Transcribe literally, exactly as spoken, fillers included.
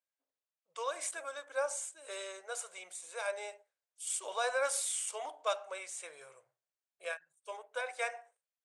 Dolayısıyla böyle biraz e, nasıl diyeyim size hani olaylara somut bakmayı seviyorum. Yani somut derken